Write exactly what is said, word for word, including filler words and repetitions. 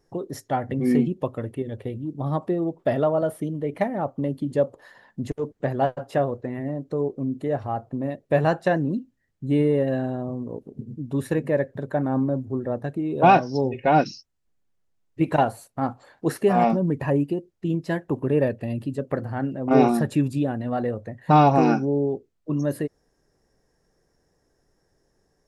को स्टार्टिंग से ही पकड़ के रखेगी वहां पे। वो पहला वाला सीन देखा है आपने कि जब जो पहलाचा होते हैं तो उनके हाथ में, पहलाचा नहीं, ये अ, दूसरे कैरेक्टर का नाम मैं भूल रहा था कि अ, विकास वो विकास। विकास, हाँ। उसके हाथ में हाँ मिठाई के तीन चार टुकड़े रहते हैं कि जब प्रधान वो हाँ सचिव जी आने वाले होते हैं हाँ तो हाँ वो उनमें से